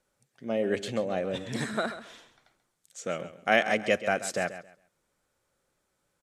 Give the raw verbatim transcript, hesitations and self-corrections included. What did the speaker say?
my original island. So I, I get that step.